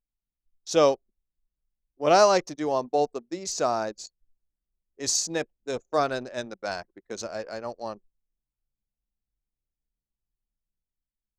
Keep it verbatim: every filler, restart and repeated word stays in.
So what I like to do on both of these sides is snip the front end and the back, because I, I don't want